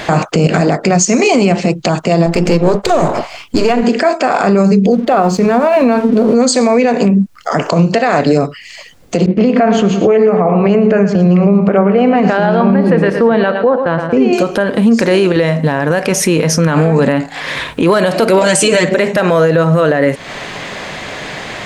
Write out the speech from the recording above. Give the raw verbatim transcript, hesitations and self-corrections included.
afectaste a la clase media, afectaste a la que te votó, y de anticasta a los diputados, senadores no, no, no se movieron, al contrario, triplican sus sueldos, aumentan sin ningún problema. Cada dos meses se suben las cuotas. Sí, total, es increíble, la verdad que sí, es una mugre. Y bueno, esto que vos decís del préstamo de los dólares.